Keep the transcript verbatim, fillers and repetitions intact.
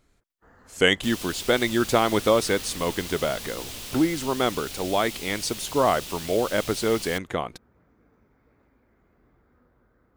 Thank you for spending your time with us at Smokin' Tobacco. Please remember to like and subscribe for more episodes and content.